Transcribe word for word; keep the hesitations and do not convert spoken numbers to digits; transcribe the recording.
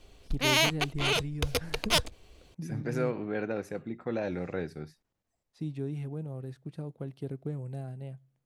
Y réguese al de arriba. Se Dios mío. empezó, ¿verdad? Se aplicó la de los rezos. Sí, yo dije, bueno, habré escuchado cualquier huevo, nada, nea.